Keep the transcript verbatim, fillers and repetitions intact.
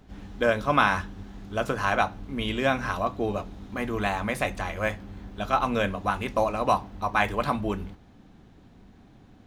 เดินเข้ามาแล้วสุดท้ายแบบมีเรื่องหาว่ากูแบบไม่ดูแลไม่ใส่ใจเว้ยแล้วก็เอาเงินแบบวางที่โต๊ะแล้วก็บอกเอาไปถือว่าทำบุญ